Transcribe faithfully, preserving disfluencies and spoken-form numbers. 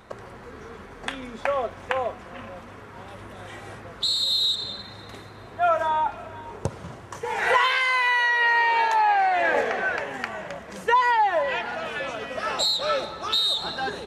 diciotto. E ora sei! sei!